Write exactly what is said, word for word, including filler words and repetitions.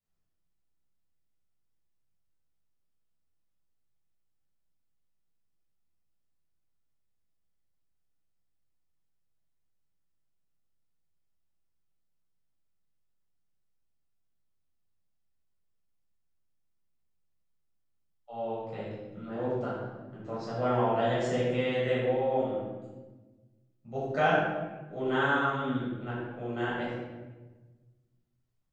Ok, me gusta. Entonces, bueno, ahora ya sé que debo mm, buscar una, mm, una, una